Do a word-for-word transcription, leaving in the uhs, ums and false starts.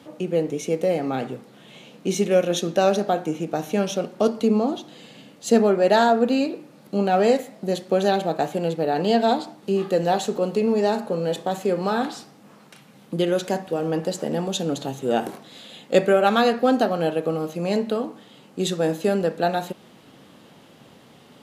y veintisiete de mayo. Y si los resultados de participación son óptimos, se volverá a abrir una vez después de las vacaciones veraniegas y tendrá su continuidad con un espacio más de los que actualmente tenemos en nuestra ciudad. El programa, que cuenta con el reconocimiento y subvención del Plan Nacional